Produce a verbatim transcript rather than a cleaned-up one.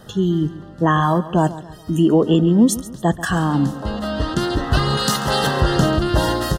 ที่ ลาว ดอท วี โอ เอ นิวส์ ดอท คอม